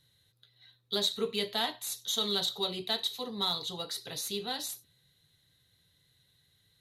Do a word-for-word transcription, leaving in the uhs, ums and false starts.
Les propietats són les qualitats formals o expressives